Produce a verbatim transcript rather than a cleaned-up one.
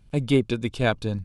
I gaped at the captain.